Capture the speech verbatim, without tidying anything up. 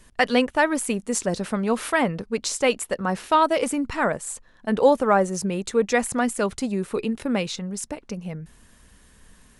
At length I received this letter from your friend, which states that my father is in Paris, and authorizes me to address myself to you for information respecting him.